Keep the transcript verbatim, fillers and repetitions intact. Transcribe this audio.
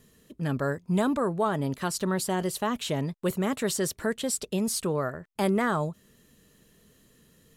Number, number one in customer satisfaction with mattresses purchased in-store. And now,